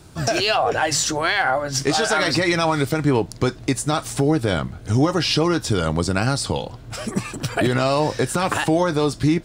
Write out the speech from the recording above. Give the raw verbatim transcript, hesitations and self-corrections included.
deal, and I swear I was. It's just I, like I, was, I get you not wanting to defend people, but it's not for them. Whoever showed it to them was an asshole. You know, it's not I, for those people.